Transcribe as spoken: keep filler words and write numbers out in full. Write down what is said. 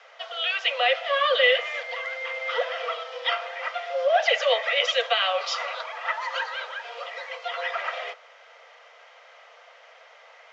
I'm losing my palace. What is all this about?